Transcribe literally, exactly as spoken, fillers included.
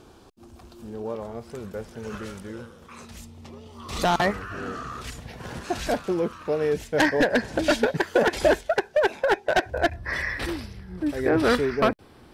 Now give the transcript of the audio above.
You know what, honestly, the best thing would be to do... Die. It looks funny as hell. I gotta say that.